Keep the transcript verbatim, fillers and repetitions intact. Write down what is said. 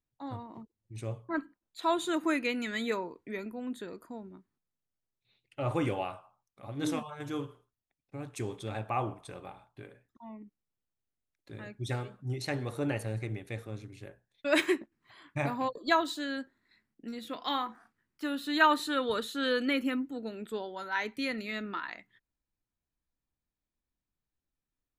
哦啊，哦哦，你说那超市会给你们有员工折扣吗？啊，会有啊，啊，那时候嗯好像就不知道九折还八五折吧，对哦，对，不还可以。像你像你们喝奶茶可以免费喝，是不是？对，然后要是你说哦，就是要是我是那天不工作，我来店里面买，